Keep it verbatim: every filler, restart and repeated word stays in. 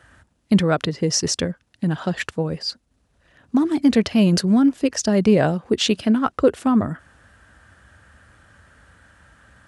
interrupted his sister in a hushed voice. Mama entertains one fixed idea which she cannot put from her.